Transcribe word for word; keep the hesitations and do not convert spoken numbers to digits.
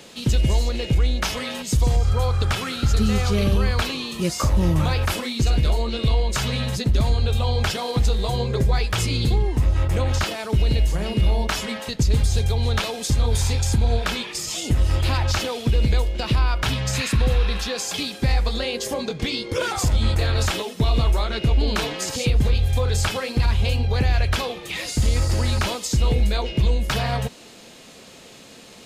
Growing the green trees, fall brought the breeze, and now the brown leaves might freeze. I don the long sleeves and don the long johns along the white tee. No shadow when the groundhog creep. The temps are going low, snow six more weeks. Hot show to melt the high peaks. It's more than just steep avalanche from the beat. Ski down the slope while I ride a couple notes. Can't wait for the spring, I hang without a coat. Give three months, snow melt, bloom flower.